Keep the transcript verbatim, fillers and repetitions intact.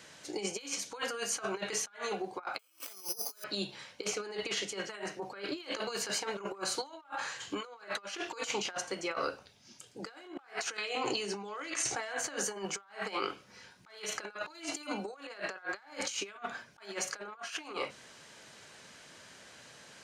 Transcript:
Здесь используется написание буква «э», а не буква «и». Если вы напишете then с буквой «и», это будет совсем другое слово, но эту ошибку очень часто делают. Going by train is more expensive than driving. Поездка на поезде более дорогая, чем поездка на машине.